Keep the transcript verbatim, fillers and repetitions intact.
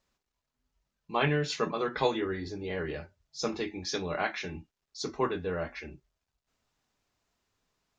Miners from other collieries in the area, some taking similar action, supported their action.